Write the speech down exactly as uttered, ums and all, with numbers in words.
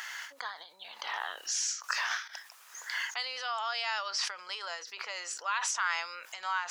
gun in your desk. And he's all, oh yeah, it was from Leela's, because last time, in the last